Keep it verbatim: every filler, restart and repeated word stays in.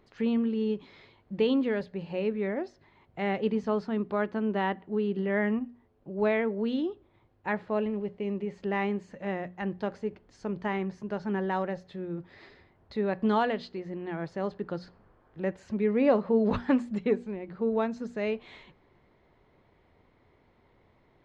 extremely dangerous behaviors, uh, it is also important that we learn where we are falling within these lines, uh, and toxic sometimes doesn't allow us to to acknowledge this in ourselves, because let's be real, who wants this? Like, who wants to say,